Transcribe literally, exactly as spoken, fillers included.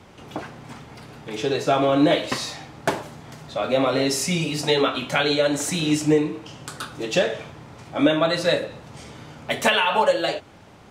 Make sure this are more nice. So I get my little seasoning, my Italian seasoning. You check? I remember they said, I tell her about it like